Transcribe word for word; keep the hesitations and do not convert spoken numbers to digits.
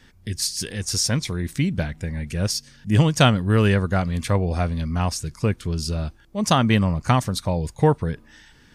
It's it's a sensory feedback thing, I guess. The only time it really ever got me in trouble having a mouse that clicked was uh, one time being on a conference call with corporate.